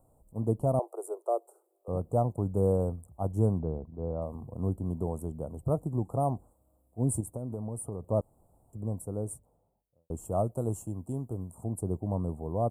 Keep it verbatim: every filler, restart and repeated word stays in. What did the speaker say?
unde chiar am prezentat uh, teancul de agende de, um, în ultimii douăzeci de ani. Deci, practic, lucram cu un sistem de măsurătoare și, bineînțeles, și altele și în timp, în funcție de cum am evoluat,